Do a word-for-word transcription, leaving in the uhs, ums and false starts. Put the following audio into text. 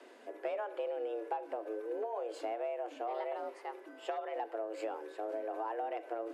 pero tiene un impacto muy severo sobre la producción, sobre, la producción, sobre los valores productivos.